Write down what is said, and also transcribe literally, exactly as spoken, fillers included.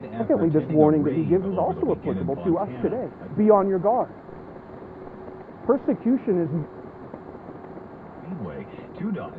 Secondly, this warning that he gives is also applicable to us today. Be on your guard. Persecution is... Speedway, two dots.